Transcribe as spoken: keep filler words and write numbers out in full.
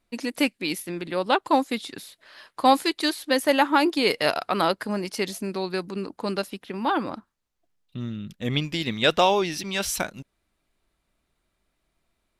Kesinlikle tek bir isim biliyorlar. Confucius. Confucius mesela hangi e, ana akımın içerisinde oluyor? Bu konuda fikrin var mı? Hmm, emin değilim. Ya Daoizm ya sen